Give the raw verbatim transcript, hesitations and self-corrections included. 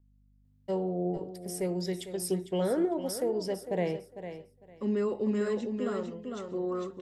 O, você usa, tipo assim, plano ou você usa pré? O meu, o meu é de plano. Tipo, eu